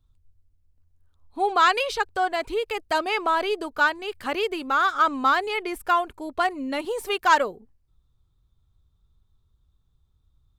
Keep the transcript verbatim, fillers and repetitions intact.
હું માની શકતો નથી કે તમે મારી દુકાનની ખરીદીમાં આ માન્ય ડિસ્કાઉન્ટ કૂપન નહીં સ્વીકારો.